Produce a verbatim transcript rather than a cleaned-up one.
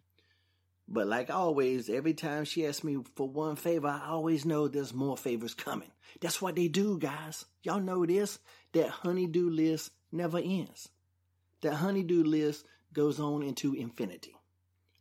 But like always, every time she asks me for one favor, I always know there's more favors coming. That's what they do, guys. Y'all know this. That honey-do list never ends. That honey-do list goes on into infinity.